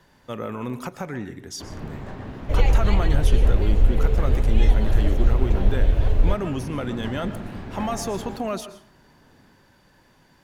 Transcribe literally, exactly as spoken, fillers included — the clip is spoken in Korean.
나라로는 카타르를 얘기를 했습니다. 네. 카타르만이 할 수 있다고 그 카타르한테 굉장히 강력하게 요구를 하고 있는데 그 말은 무슨 말이냐면 하마스와 소통할 수